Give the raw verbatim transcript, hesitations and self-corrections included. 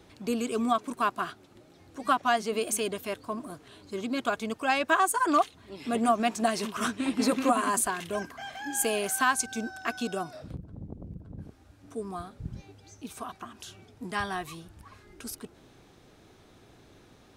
délire et moi, pourquoi pas? Pourquoi pas, je vais essayer de faire comme eux. Je lui dis, mais toi, tu ne croyais pas à ça, non? Mais non, maintenant, je crois, je crois à ça. Donc, c'est ça, c'est une acquis. Donc, pour moi, il faut apprendre. Dans la vie, tout ce que